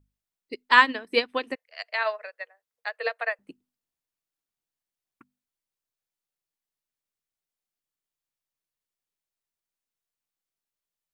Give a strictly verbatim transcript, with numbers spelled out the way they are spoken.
Sí, ah, no, si es fuerte, eh, ahórratela, hátela para ti.